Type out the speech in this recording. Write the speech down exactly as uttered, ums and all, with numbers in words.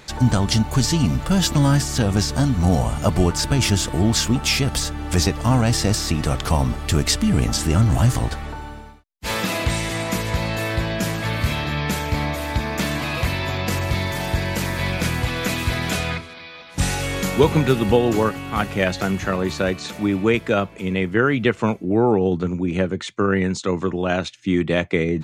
indulgent cuisine, personalised service and more aboard spacious all-suite ships. Visit r s s c dot com to experience the unrivaled. Welcome to the Bulwark Podcast. I'm Charlie Seitz. We wake up in a very different world than we have experienced over the last few decades.